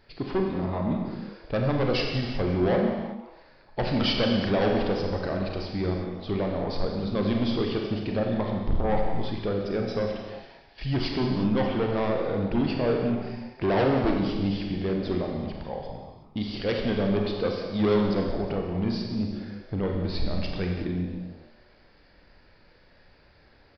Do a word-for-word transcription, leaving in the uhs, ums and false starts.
gefunden haben, dann haben wir das Spiel verloren. Offen gestanden glaube ich das aber gar nicht, dass wir so lange aushalten müssen. Also ihr müsst euch jetzt nicht Gedanken machen, boah, muss ich da jetzt ernsthaft vier Stunden und noch länger ähm, durchhalten. Glaube ich nicht, wir werden so lange nicht brauchen. Ich rechne damit, dass ihr unseren Protagonisten, wenn ihr euch ein bisschen anstrengt, in